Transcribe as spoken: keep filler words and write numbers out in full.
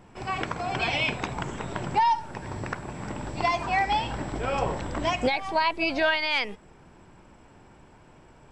You guys join in. Go! You guys hear me? No. Next, Next lap you join in.